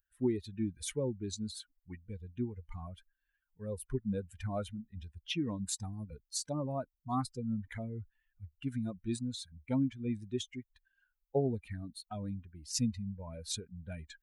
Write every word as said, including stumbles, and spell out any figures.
If we are to do the swell business, we'd better do it apart, or else put an advertisement into the Turon Star that Starlight, Marston and Co. are giving up business and going to leave the district, all accounts owing to be sent in by a certain date.